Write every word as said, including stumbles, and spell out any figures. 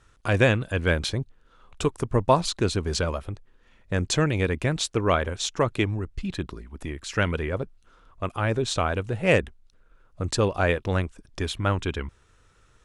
I then, advancing, took the proboscis of his elephant, and turning it against the rider, struck him repeatedly with the extremity of it on either side of the head, until I at length dismounted him.